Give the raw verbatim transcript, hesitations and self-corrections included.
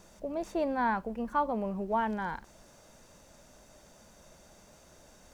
กูไม่ชินอ่ะกูกินข้าวกับมึงทุกวันอ่ะ